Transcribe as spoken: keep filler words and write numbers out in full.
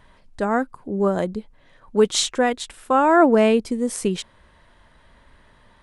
dark wood which stretched far away to the seashore.